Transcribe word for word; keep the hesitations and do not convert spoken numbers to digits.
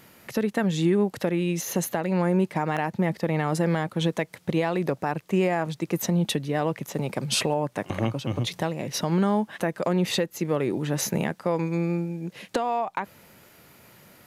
ktorí tam žijú, ktorí sa stali mojimi kamarátmi a ktorí naozaj ma akože tak prijali do partie a vždy, keď sa niečo dialo, keď sa niekam šlo, tak uh-huh, akože uh-huh. počítali aj so mnou, tak oni všetci boli úžasní. Ako to, ako